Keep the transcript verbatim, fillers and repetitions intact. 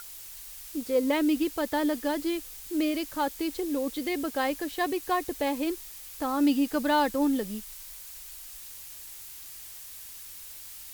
जेल्लै मिगी पता लग्गा जे मेरे खाते च लोड़चदे बकाए कशा बी घट्ट पैहे न तां मिगी घबराट होन लगी।